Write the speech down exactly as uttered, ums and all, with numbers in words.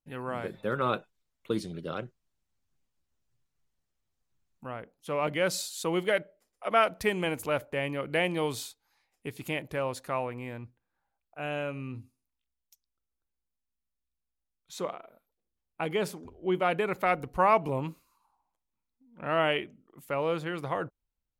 You're right. But they're not pleasing to God. Right. So I guess, so we've got about ten minutes left, Daniel. Daniel's, if you can't tell, is calling in. Um. So I guess we've identified the problem. All right, fellas, here's the hard